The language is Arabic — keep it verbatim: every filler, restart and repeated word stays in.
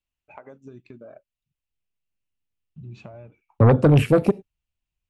حاجات زي كده يعني. مش عارف. طب انت مش فاكر